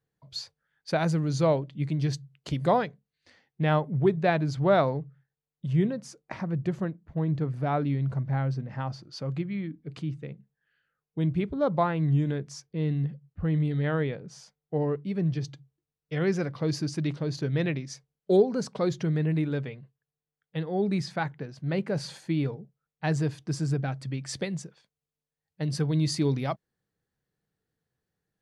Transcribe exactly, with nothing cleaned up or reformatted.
So as a result, you can just keep going. Now, with that as well, units have a different point of value in comparison to houses. So I'll give you a key thing. When people are buying units in premium areas, or even just areas that are close to the city, close to amenities, all this close to amenity living and all these factors make us feel as if this is about to be expensive. And so when you see all the up